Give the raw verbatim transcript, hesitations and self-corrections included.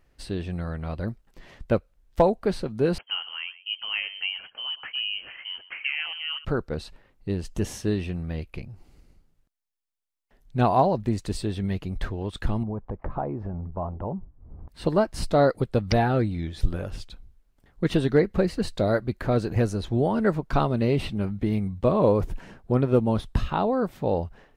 decision or another. The focus of this purpose is decision making. Now all of these decision making tools come with the Kaizen bundle. So let's start with the values list, which is a great place to start because it has this wonderful combination of being both one of the most powerful